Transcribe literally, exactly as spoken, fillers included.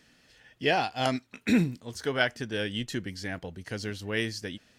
Yeah. Um, let's go back to the YouTube example, because there's ways that you